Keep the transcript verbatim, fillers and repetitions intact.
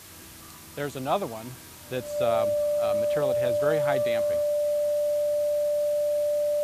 There's another one that's uh, a material that has very high damping.